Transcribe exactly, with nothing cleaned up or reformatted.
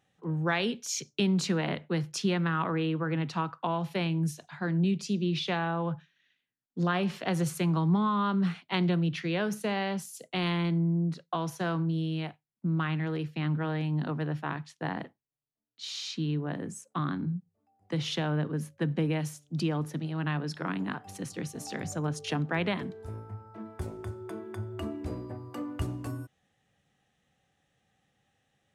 right into it with Tia Mowry. We're going to talk all things her new T V show, life as a single mom, endometriosis, and also me minorly fangirling over the fact that she was on the show that was the biggest deal to me when I was growing up, Sister Sister. So let's jump right in.